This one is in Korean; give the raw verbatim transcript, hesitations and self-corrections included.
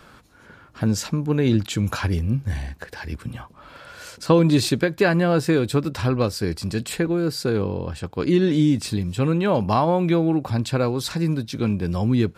한 삼분의 일쯤 가린 네, 그 달이군요. 서은지 씨, 백디 안녕하세요. 저도 달 봤어요. 진짜 최고였어요 하셨고, 일이이칠 님, 저는요 망원경으로 관찰하고 사진도 찍었는데 너무 예뻐요.